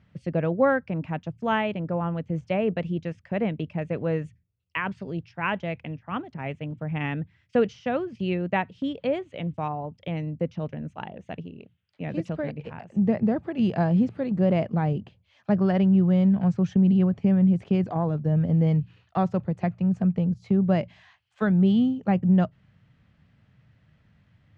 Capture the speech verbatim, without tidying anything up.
to go to work and catch a flight and go on with his day, but he just couldn't because it was absolutely tragic and traumatizing for him. So it shows you that he is involved in the children's lives that he, you know, he's the children pretty, that he has. They're pretty, uh, he's pretty good at like, like letting you in on social media with him and his kids, all of them. And then also protecting some things too. But for me, like, no,